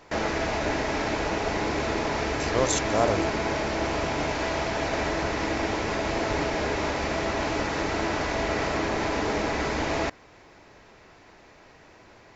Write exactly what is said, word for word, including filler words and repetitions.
Джордж Карлин.